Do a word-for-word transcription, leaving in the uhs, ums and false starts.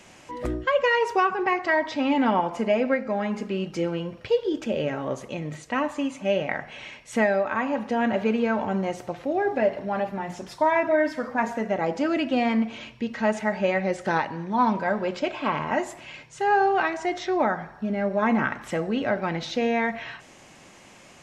Hi guys, welcome back to our channel. Today we're going to be doing pigtails in Stassi's hair. So I have done a video on this before, but one of my subscribers requested that I do it again because her hair has gotten longer, which it has. So I said, sure, you know, why not? So we are going to share